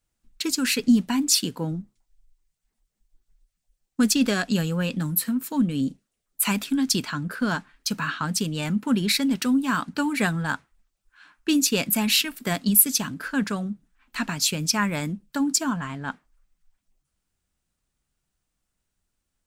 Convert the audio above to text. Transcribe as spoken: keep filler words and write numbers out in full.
这就是一般气功。我记得有一位农村妇女，才听了几堂课，就把好几年不离身的中药都扔了，并且在师父的一次讲课中，她把全家人都叫来了。